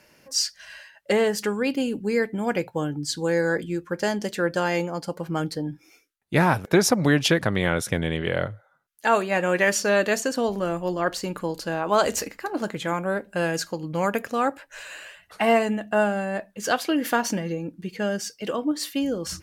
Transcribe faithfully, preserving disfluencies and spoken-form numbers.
is the really weird Nordic ones where you pretend that you're dying on top of a mountain. Yeah, there's some weird shit coming out of Scandinavia. Oh yeah, no, there's uh, there's this whole uh, whole LARP scene called uh, well, it's kind of like a genre. Uh, it's called Nordic LARP, and uh, it's absolutely fascinating because it almost feels